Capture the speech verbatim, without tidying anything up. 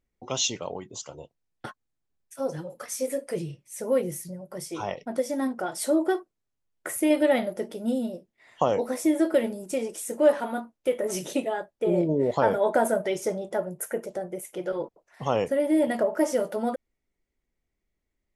お菓子が多いですかね。そうだ、お菓子作り。すごいですね、お菓子。はい。私なんか、小学生ぐらいの時に、はい。お菓子作りに一時期すごいハマってた時期があって、おー、はい。あの、お母さんと一緒に多分作ってたんですけど、はい。それでなんかお菓子を友